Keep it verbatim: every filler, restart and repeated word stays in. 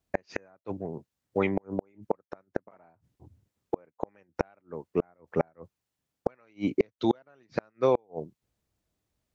ese dato muy, muy, muy, muy importante para poder comentarlo, claro, claro. Bueno, y estuve analizando